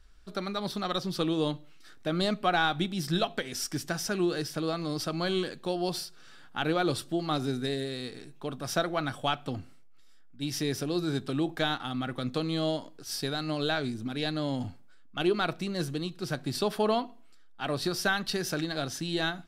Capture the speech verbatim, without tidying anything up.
Te mandamos un abrazo, un saludo. También para Bibis López, que está salud saludando. Samuel Cobos, arriba los Pumas, desde Cortázar, Guanajuato. Dice, saludos desde Toluca a Marco Antonio Sedano Lavis, Mariano, Mario Martínez Benito Sactisóforo, a Rocío Sánchez, Salina García,